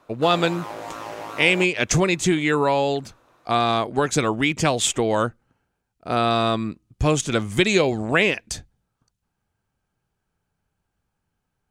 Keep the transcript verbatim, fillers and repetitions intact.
A woman, Amy, a twenty-two-year-old, uh, works at a retail store, um, posted a video rant